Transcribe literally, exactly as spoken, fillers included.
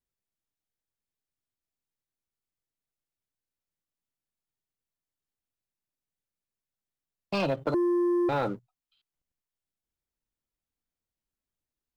Cara, pra...